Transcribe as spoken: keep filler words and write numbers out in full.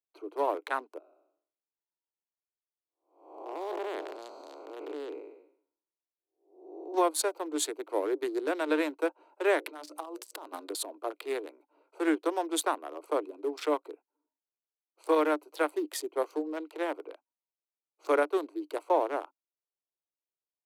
trottoarkanten. Oavsett om du sitter kvar i bilen eller inte räknas allt stannande som parkering, förutom om du stannar av följande orsaker. För att trafiksituationen kräver det. För att undvika fara.